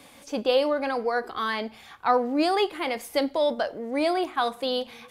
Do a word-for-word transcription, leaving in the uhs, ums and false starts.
Today we're gonna work on a really kind of simple but really healthy